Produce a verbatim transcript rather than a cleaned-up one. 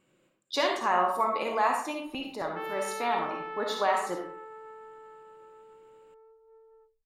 Gentile formed a lasting fiefdom for his family, which lasted